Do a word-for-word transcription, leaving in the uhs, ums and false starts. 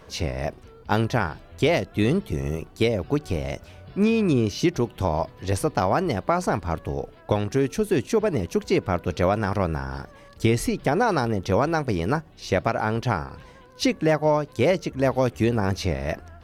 che angcha ke tun tun ke ku ke ni ni si chuk to resa tawan ne pasan parto gongzhui chuzu chuba ne chukji parto jewa nang ro na ke si kyana na ne jewa nang pe na shebar angcha chik lego ke chik lego gyu nang che